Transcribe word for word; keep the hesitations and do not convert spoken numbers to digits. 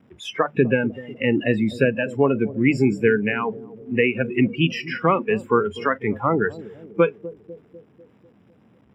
obstructed them. And as you said, that's one of the reasons they're now, they have impeached Trump is for obstructing Congress. But